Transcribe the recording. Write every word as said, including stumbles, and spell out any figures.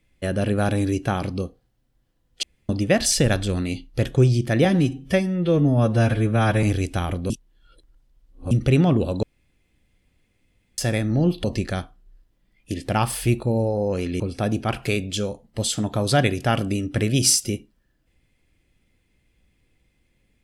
ad arrivare in ritardo. Ci sono diverse ragioni per cui gli italiani tendono ad arrivare in ritardo. In primo luogo, essere molto caotica. Il traffico e le difficoltà di parcheggio possono causare ritardi imprevisti.